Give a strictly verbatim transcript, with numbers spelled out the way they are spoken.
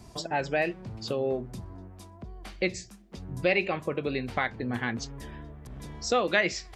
as well, so it's very comfortable in fact in my hands. So guys,